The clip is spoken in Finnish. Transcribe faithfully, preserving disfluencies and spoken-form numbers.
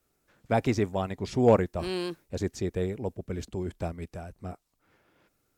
väkisin vaan niin kuin suorita, mm. ja sitten siitä ei loppupelissä tule yhtään mitään. Et mä